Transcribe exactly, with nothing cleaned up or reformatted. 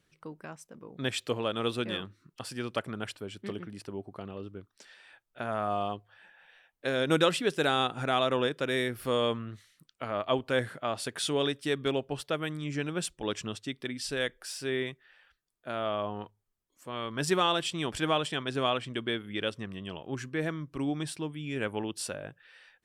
kouká s tebou. Než tohle, no rozhodně. Jo. Asi tě to tak nenaštve, že tolik Mm-mm. lidí s tebou kouká na lesby. Uh, no další věc, která hrála roli tady v um, autech a sexualitě, bylo postavení žen ve společnosti, který se jaksi uh, v meziváleční, předváleční a meziváleční době výrazně měnilo. Už během průmyslové revoluce